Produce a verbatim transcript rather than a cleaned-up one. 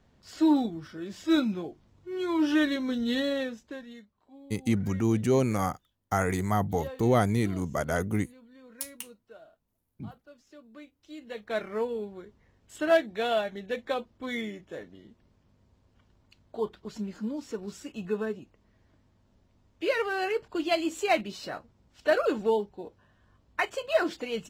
Слушай, сынок, неужели мне, старику... Ibùdó ojú ọ̀nà àrèmábọ̀ tó wà ní ìlú Badagry. А-то все быки да коровы, с рогами да копытами. Кот усмехнулся в усы и говорит: первую рыбку я лисе обещал, вторую волку, а тебе уж третью